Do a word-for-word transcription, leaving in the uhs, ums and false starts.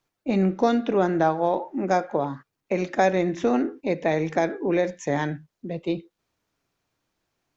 Enkontruan dago gakoa, elkar entzun eta elkar ulertzean, beti.